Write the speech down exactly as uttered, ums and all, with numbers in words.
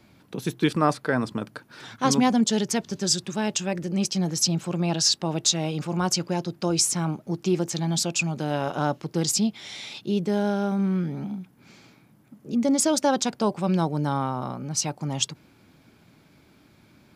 То си стои в нас в крайна сметка. Аз Но... мятам, че рецептата за това е човек да наистина да се информира с повече информация, която той сам отива целенасочено да а, потърси и да, и да не се оставя чак толкова много на, на всяко нещо.